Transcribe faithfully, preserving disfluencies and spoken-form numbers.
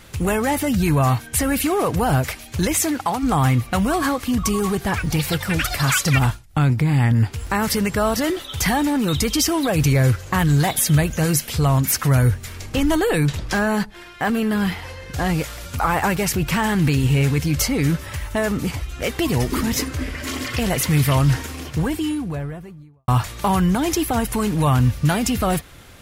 wherever you are. So if you're at work, listen online and we'll help you deal with that difficult customer again. Out in the garden, turn on your digital radio and let's make those plants grow. In the loo, uh, I mean, uh, I, I, I guess we can be here with you too. Um, a bit awkward. Here, let's move on. With you wherever you are on ninety-five point one, ninety-five